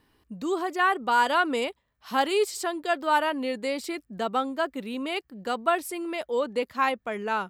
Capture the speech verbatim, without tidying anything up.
दू हजार बारह मे हरीश शंकर द्वारा निर्देशित दबंगक रीमेक गब्बर सिंह मे ओ देखाइ पड़लाह।